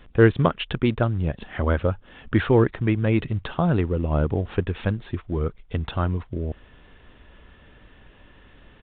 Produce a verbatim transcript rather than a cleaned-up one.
There is much to be done yet, however, before it can be made entirely reliable for defensive work in time of war.